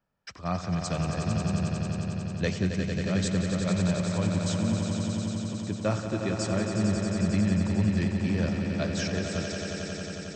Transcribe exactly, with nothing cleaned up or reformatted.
sprach er mit seinen Händen, lächelte der Geist der vergangenen Erfolge zu und gedachte der Zeiten, in denen im Grunde er als Stellvertreter